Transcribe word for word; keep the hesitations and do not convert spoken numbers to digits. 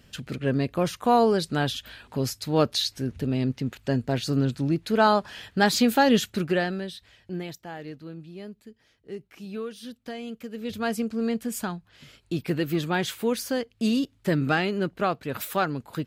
O programa Ecoescolas, nasce Coastwatch, que também é muito importante para as zonas do litoral. Nascem vários programas nesta área do ambiente que hoje têm cada vez mais implementação e cada vez mais força, e também na própria reforma curricular